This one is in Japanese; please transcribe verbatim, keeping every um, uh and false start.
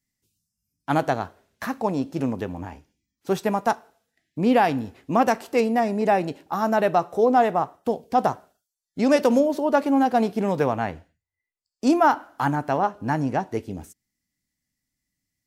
あなたが過去に生きるのでもない。そしてまた未来に、まだ来ていない未来に、ああなればこうなればと、ただ夢と妄想だけの中に生きるのではない。今あなたは何ができますか。